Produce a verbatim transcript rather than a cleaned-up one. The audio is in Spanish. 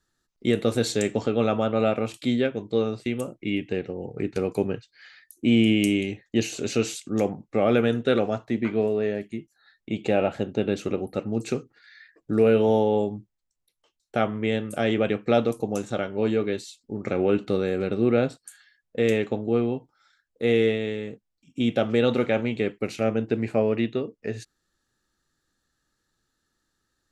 y entonces se coge con la mano la rosquilla con todo encima y te lo, y te lo comes. Y, y eso, eso es lo, probablemente lo más típico de aquí y que a la gente le suele gustar mucho. Luego también hay varios platos como el zarangollo, que es un revuelto de verduras eh, con huevo. Eh, y también otro que a mí, que personalmente es mi favorito, es